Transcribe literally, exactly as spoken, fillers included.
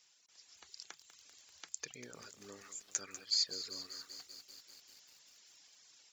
три в одном второй сезон